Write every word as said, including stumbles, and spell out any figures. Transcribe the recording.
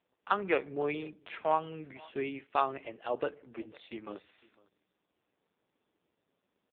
Ang Yoke Mooi, Chuang Hsueh Fang, and Albert Winsemius.